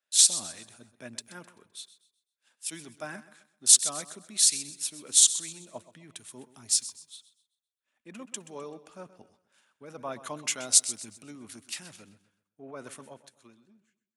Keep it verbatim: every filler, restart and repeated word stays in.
side had bent outwards. Through the back, the sky could be seen through a screen of beautiful icicles. It looked a royal purple, whether by contrast with the blue of the cavern, or whether from optical illusion.